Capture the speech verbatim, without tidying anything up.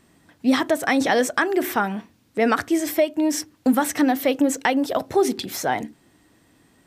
Wie hat das eigentlich alles angefangen? Wer macht diese Fake News und was kann an Fake News eigentlich auch positiv sein?